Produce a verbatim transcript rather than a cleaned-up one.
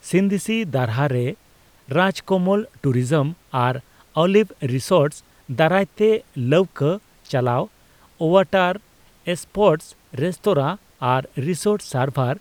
ᱠᱷᱤᱱᱫᱥᱤ ᱫᱟᱨᱦᱟ ᱨᱮ ᱨᱟᱡᱽᱠᱚᱢᱚᱞ ᱴᱩᱨᱤᱡᱚᱢ ᱟᱨ olive resorts ᱫᱟᱨᱟᱭ ᱛᱮ ᱞᱟᱹᱣᱠᱟᱹ ᱪᱟᱞᱟᱣ, ᱳᱣᱟᱴᱟᱨ ᱥᱯᱳᱨᱴᱥ, ᱨᱮᱥᱛᱳᱨᱟ ᱟᱨ ᱨᱤᱥᱳᱨᱴ ᱥᱟᱨᱵᱷᱟᱨ